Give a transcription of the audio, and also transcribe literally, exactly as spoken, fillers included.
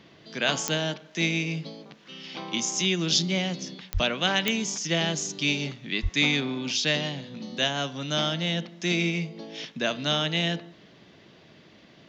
красоты, и сил уж нет, порвались связки, ведь ты уже давно не ты, давно не